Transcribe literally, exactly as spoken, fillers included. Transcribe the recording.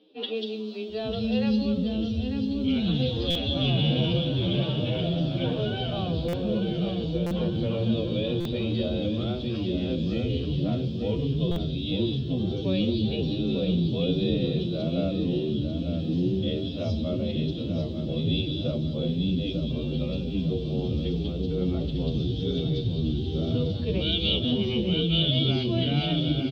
El invitado era muy, era muy y además el alcohol consciente puede dar a luz esa pareja bonita, buena, como se muestra en la condición de que bueno, por lo menos la cara.